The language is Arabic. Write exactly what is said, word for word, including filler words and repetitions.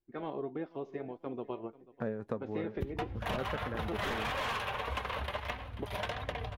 جامعة أوروبية خلاص هي معتمدة بره كده. ايوه، طب بس هي في الميدل. وشهادتك الهندسية؟ بص